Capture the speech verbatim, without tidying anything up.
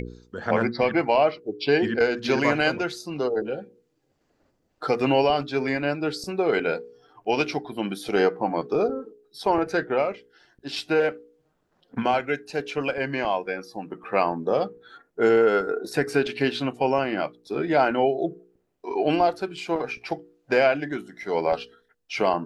Hemen tabii tabii var. Şey, girip, e, Gillian Anderson da öyle. Kadın olan Gillian Anderson da öyle. O da çok uzun bir süre yapamadı. Sonra tekrar işte Margaret Thatcher'la Emmy aldı en son The Crown'da. Ee, Sex Education'ı falan yaptı. Yani o, o onlar tabii şu, çok değerli gözüküyorlar şu an.